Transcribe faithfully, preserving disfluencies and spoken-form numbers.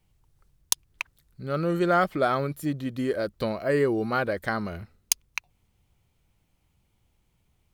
Nyɔnuvi la ƒle aŋutiɖiɖi etɔ̃ eye wòma ɖeka me.